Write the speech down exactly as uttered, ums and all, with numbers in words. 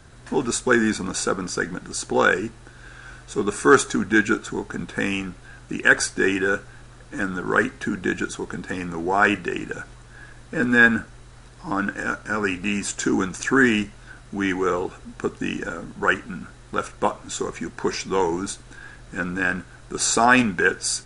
We'll display these on the seven segment display. So the first two digits will contain the X data, and the right two digits will contain the Y data. And then on L E Ds two and three, we will put the uh, right and left button, so if you push those, and then the sign bits